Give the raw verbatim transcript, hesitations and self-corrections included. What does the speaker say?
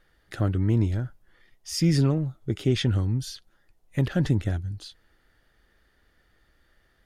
condominia, seasonal vacation homes, and hunting cabins.